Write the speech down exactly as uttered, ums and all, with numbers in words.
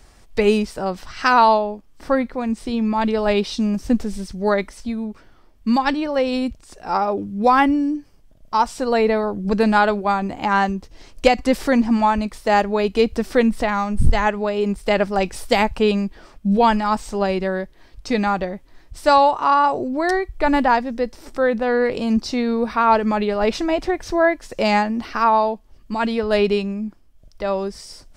base of how frequency modulation synthesis works. You modulate uh, one oscillator with another one and get different harmonics that way, get different sounds that way, instead of like stacking one oscillator to another. So uh, we're gonna dive a bit further into how the modulation matrix works and how modulating those